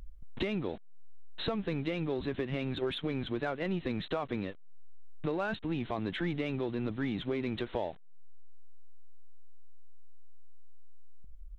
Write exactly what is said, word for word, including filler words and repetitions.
Dangle. Something dangles if it hangs or swings without anything stopping it. The last leaf on the tree dangled in the breeze waiting to fall.